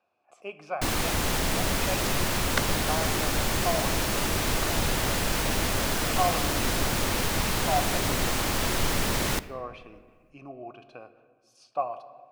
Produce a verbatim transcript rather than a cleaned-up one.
Exactly. Majority in order to start